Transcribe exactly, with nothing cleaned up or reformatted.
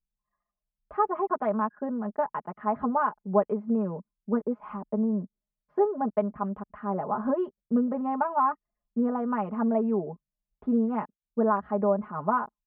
ถ้าจะให้เข้าใจมากขึ้นมันก็อาจจะคล้ายคำว่า what is new what is happening ซึ่งมันเป็นคำทักทายแหละว่าเฮ้ยมึงเป็นไงบ้างวะมีอะไรใหม่ทำอะไรอยู่ทีนี้เนี่ยเวลาใครโดนถามว่า